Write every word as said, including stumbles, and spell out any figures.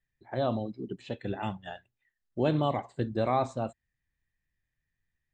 الحياة موجودة بشكل عام يعني. وين ما رحت في الدراسة